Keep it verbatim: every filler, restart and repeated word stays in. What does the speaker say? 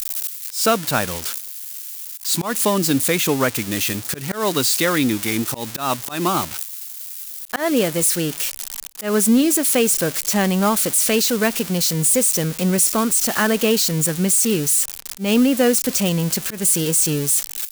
Subtitled. Smartphones and facial recognition could herald a scary new game called Dob by Mob. Earlier this week, there was news of Facebook turning off its facial recognition system in response to allegations of misuse, namely those pertaining to privacy issues.